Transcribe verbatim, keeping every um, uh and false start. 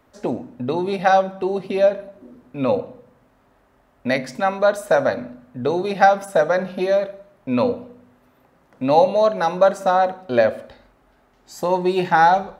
two. Do we have two here? No. Next number seven. Do we have seven here? No. No more numbers are left. So we have